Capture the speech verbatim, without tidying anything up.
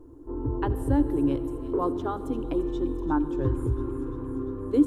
and circling it while chanting ancient mantras. This